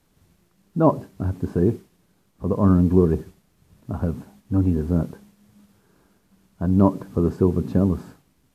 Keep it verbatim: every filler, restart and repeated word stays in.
Not, I have to say, for the honour and glory. I have no need of that. And not for the silver chalice.